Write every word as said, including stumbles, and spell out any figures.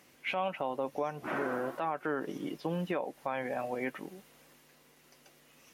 商朝的官职大致以宗教官员为主。